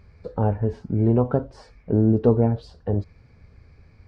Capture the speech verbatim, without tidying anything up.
are his linocuts, lithographs, and